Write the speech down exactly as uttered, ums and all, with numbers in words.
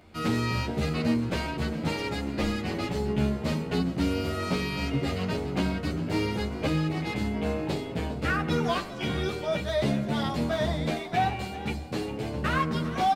I've been watching you for days now, baby.